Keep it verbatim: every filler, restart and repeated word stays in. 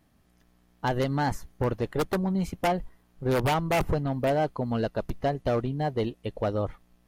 Además, por decreto municipal, Riobamba fue nombrada como la capital taurina del Ecuador.